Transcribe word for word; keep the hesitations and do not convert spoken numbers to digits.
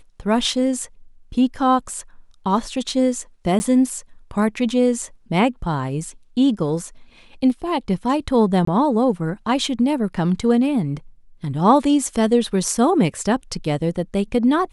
thrushes, peacocks, ostriches, pheasants, partridges, magpies, eagles. In fact, if I told them all over, I should never come to an end. And all these feathers were so mixed up together that they could not